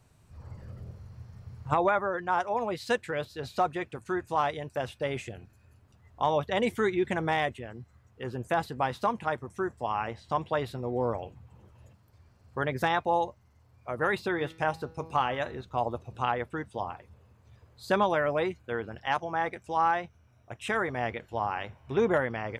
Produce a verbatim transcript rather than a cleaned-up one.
However, not only citrus is subject to fruit fly infestation. Almost any fruit you can imagine is infested by some type of fruit fly someplace in the world. For an example, a very serious pest of papaya is called the papaya fruit fly. Similarly, there is an apple maggot fly, a cherry maggot fly, blueberry maggot